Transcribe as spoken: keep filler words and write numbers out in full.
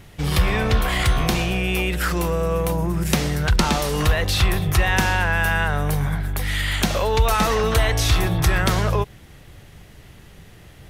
You need clothing, I'll let you down. Oh, I'll let you down. Oh.